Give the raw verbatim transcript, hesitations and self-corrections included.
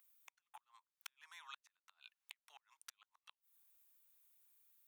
കുളം എളിമയുള്ള ജലത്താൽ എപ്പോഴും തിളങ്ങുന്നു.